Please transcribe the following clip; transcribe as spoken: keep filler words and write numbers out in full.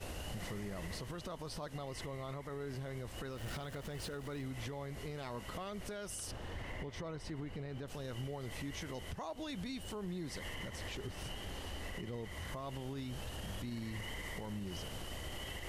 for the album. So first off, let's talk about what's going on. Hope everybody's having a Freilich Hanukkah. Thanks to everybody who joined in our contest. We'll try to see if we can definitely have more in the future. It'll probably be for music. That's the truth. It'll probably be for music.